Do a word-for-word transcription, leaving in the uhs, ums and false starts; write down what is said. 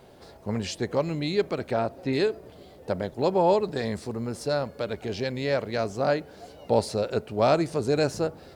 Como Ministro da Economia, para que a A T também colabore, dê informação para que a G N R e a ASAI possa atuar e fazer essa